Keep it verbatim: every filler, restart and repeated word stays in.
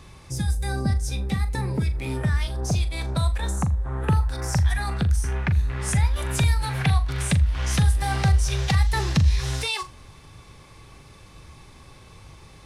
Создала тебя, там выбирай тебе образ. Roblox, Roblox, залетела в Roblox. Создала тебя, там ты.